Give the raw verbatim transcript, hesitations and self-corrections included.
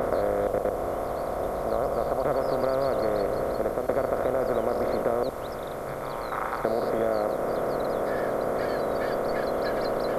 No, no estamos acostumbrados a que el stand de Cartagena es de los más visitados de Murcia.